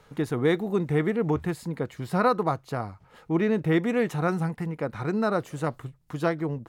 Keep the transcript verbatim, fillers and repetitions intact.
그래서 외국은 대비를 못했으니까 주사라도 맞자. 우리는 대비를 잘한 상태니까 다른 나라 주사 부, 부작용